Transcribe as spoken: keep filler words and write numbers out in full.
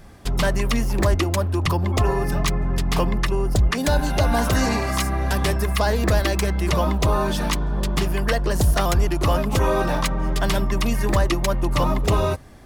Now the reason why they want to come closer, come closer. You know me got my steez. I get the vibe and I get the composure. Living reckless, I don't need a controller. And I'm the reason why they want to come close.